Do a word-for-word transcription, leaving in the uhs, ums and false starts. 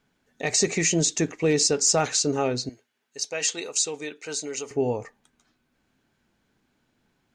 Executions took place at Sachsenhausen, especially of Soviet prisoners of war.